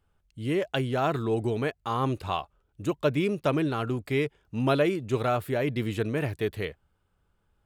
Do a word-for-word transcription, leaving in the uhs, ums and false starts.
یہ عیار لوگوں میں عام تھا جو قدیم تمل ناڈو کے ملئی جغرافیائی ڈویژن میں رہتے تھے۔